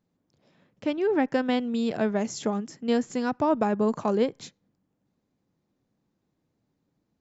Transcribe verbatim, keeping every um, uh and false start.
can you recommend me a restaurant near Singapore Bible College